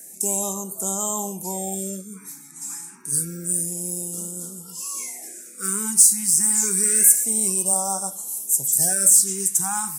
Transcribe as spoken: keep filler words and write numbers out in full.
tão, tão bom pra mim. Antes de eu respirar, só pra te estar